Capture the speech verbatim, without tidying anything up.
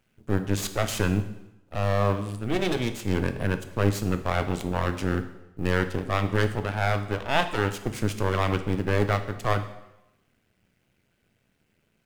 for discussion of the meaning of each unit and its place in the Bible's larger narrative. I'm grateful to have the author of Scripture Storyline with me today, Doctor Todd